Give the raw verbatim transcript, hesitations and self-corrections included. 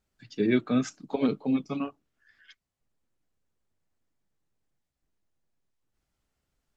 Porque aí eu canso, como, eu- como eu tô no.